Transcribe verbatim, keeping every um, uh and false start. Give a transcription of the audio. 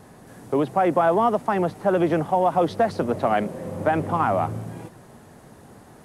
who was played by a rather famous television horror hostess of the time, Vampira.